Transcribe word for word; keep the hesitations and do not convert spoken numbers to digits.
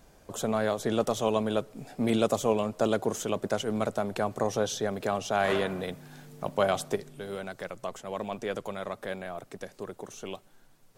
Ja sillä tasolla, millä, millä tasolla nyt tällä kurssilla pitäisi ymmärtää, mikä on prosessi ja mikä on säie, niin nopeasti lyhyenä kertauksena varmaan tietokoneen rakenne- ja arkkitehtuurikurssilla